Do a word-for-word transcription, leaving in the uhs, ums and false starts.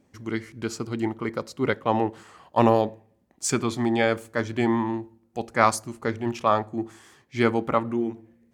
Když budeš deset hodin klikat tu reklamu, ono se to zmiňuje v každém podcastu, v každém článku, že opravdu